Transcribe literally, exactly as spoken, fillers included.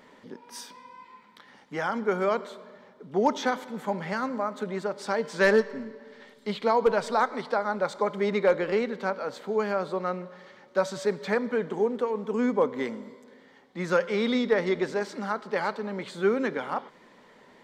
Wir haben gehört, Botschaften vom Herrn waren zu dieser Zeit selten. Ich glaube, das lag nicht daran, dass Gott weniger geredet hat als vorher, sondern dass es im Tempel drunter und drüber ging. Dieser Eli, der hier gesessen hatte, der hatte nämlich Söhne gehabt.